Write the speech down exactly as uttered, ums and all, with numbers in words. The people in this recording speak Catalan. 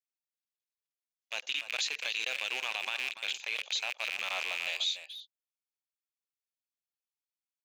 Petit va ser traïda per un alemany que es feia passar per neerlandès.